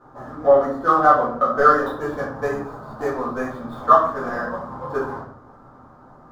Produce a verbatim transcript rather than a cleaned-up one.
while we still have a, a very efficient base stabilization structure there, to